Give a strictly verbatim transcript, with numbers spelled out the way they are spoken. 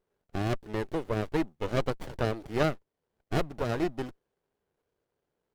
آپ نے تو واقعی بہت اچھا کام کیا. اب گاڑی بالکل